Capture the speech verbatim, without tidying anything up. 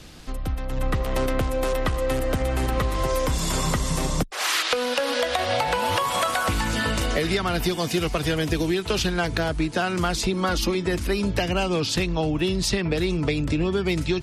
El día amaneció con cielos parcialmente cubiertos en la capital, máximas hoy de treinta grados en Ourense, en Berín, veintinueve, veintiocho